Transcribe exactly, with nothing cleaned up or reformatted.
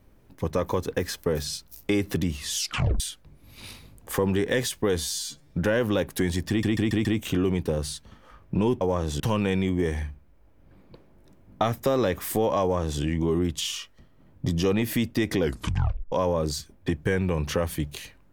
Port Harcourt Express A three. From the express, drive like twenty-three kilometers. No hours, turn anywhere. After like four hours, you go reach. The journey fee take like two hours, depend on traffic.